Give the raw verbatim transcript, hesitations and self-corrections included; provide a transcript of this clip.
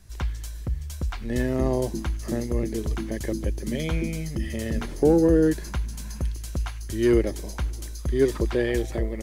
Now I'm going to look back up at the main and forward. Beautiful. Beautiful day. Looks like I'm going